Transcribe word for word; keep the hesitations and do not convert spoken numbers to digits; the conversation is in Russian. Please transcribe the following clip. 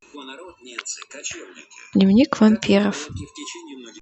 дневник вампиров.